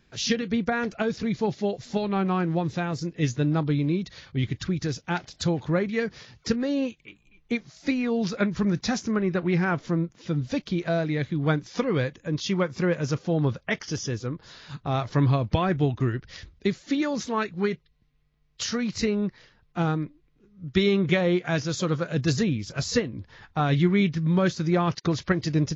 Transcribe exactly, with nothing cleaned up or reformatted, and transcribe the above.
Should it be banned? oh three four four, four nine nine, one thousand is the number you need, or you could tweet us at Talk Radio. To me, it feels, and from the testimony that we have from, from Vicky earlier, who went through it, and she went through it as a form of exorcism uh, from her Bible group, it feels like we're treating um, being gay as a sort of a, a disease, a sin. Uh, you read most of the articles printed in